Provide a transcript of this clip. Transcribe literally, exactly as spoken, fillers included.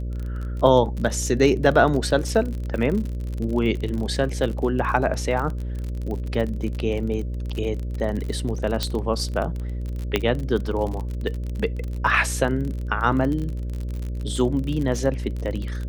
آه، بس ده ده بقى مسلسل تمام، والمسلسل كل حلقة ساعة، وبجد جامد جدًا، اسمه The Last of Us بقى، بجد دراما، د ب أحسن عمل زومبي نزل في التاريخ،